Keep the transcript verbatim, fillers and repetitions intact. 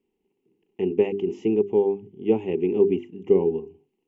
and back in Singapore, you're having a withdrawal.